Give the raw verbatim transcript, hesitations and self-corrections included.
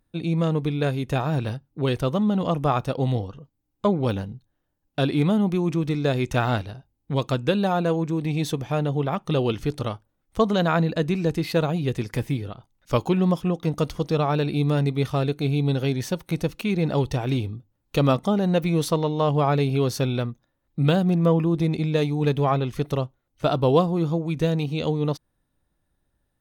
الإيمان بالله تعالى ويتضمن أربعة أمور. أولاً، الإيمان بوجود الله تعالى، وقد دل على وجوده سبحانه العقل والفطرة، فضلاً عن الأدلة الشرعية الكثيرة، فكل مخلوق قد فطر على الإيمان بخالقه من غير سبق تفكير أو تعليم، كما قال النبي صلى الله عليه وسلم: ما من مولود إلا يولد على الفطرة، فأبواه يهودانه أو ينصرانه